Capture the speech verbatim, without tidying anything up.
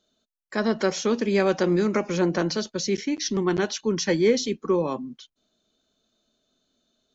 Cada terçó triava també uns representants específics nomenats consellers i prohoms.